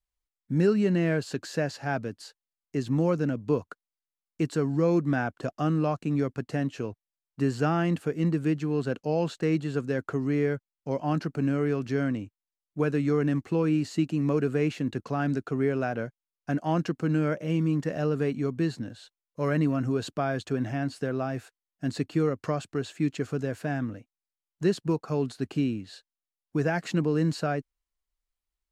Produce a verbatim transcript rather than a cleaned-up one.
Millionaire Success Habits is more than a book. It's a roadmap to unlocking your potential, designed for individuals at all stages of their career or entrepreneurial journey. Whether you're an employee seeking motivation to climb the career ladder, an entrepreneur aiming to elevate your business, or anyone who aspires to enhance their life and secure a prosperous future for their family, this book holds the keys. With actionable insight,